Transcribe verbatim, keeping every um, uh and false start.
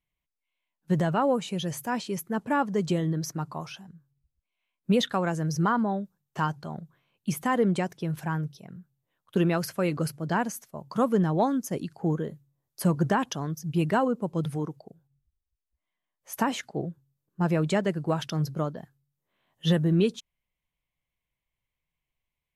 Wydawało się, że Staś jest naprawdę dzielnym smakoszem. Mieszkał razem z mamą, tatą i starym dziadkiem Frankiem, który miał swoje gospodarstwo, krowy na łące i kury, co gdacząc biegały po podwórku. Staśku, mawiał dziadek, głaszcząc brodę, żeby mieć